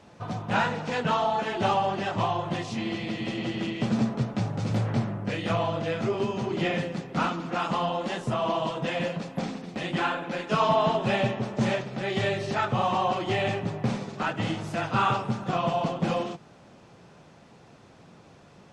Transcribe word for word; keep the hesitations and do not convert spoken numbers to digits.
در کنار لاله ها نشین، به یاد روی همراهان ساده، نگر به داغ چهره شقایق، حدیث هفتاد